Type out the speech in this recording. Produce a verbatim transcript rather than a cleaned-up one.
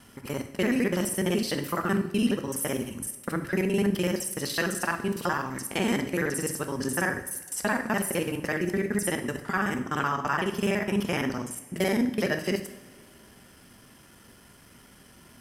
favorite destination for unbeatable savings, from premium gifts to show-stopping flowers and irresistible desserts. Start by saving thirty-three percent with Prime on all body care and candles. Then get a fifty